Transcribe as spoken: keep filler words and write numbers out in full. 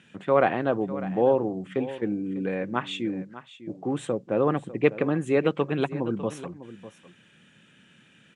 كان في ورق عنب وممبار وفلفل محشي و وكوسة وبتاع دوّة، وأنا كنت جايب كمان زيادة طاجن لحمة بالبصل.